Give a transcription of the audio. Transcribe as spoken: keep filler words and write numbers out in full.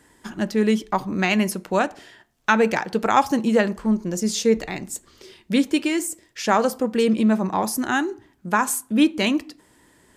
Natürlich auch meinen Support, aber egal, du brauchst einen idealen Kunden, das ist Schritt eins. Wichtig ist, schau das Problem immer vom Außen an, was, wie denkt